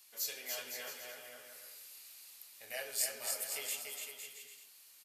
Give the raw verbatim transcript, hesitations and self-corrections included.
sitting on there, and that is the modification.